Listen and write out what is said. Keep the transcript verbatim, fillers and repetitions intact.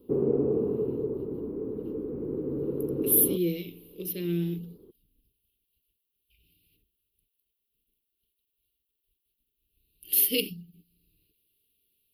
Sí, eh, o sea, sí.